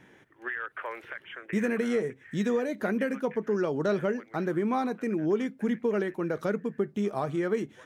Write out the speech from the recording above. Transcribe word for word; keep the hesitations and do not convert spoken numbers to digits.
இதனிடையே இதுவரை கண்டெடுக்கப்பட்டுள்ள உடல்கள், அந்த விமானத்தின் ஒலி குறிப்புகளை கொண்ட கருப்பு பெட்டி ஆகியவை